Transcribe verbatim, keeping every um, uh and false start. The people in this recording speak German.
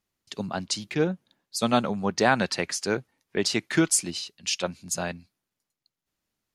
nicht um antike, sondern um moderne Texte, welche kürzlich entstanden seien.